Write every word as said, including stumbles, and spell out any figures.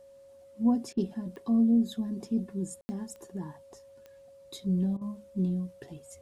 What he had always wanted was just that: to know new places.